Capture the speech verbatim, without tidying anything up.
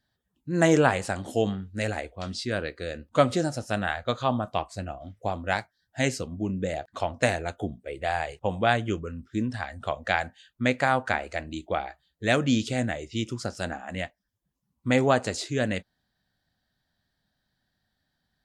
ในหลายสังคมในหลายความเชื่อเหลือเกินความเชื่อทางศาสนาก็เข้ามาตอบสนองความรักให้สมบูรณ์แบบของแต่ละกลุ่มไปได้ผมว่าอยู่บนพื้นฐานของการไม่ก้าวไก่กันดีกว่าแล้วดีแค่ไหนที่ทุกศาสนาเนี่ยไม่ว่าจะเชื่อใน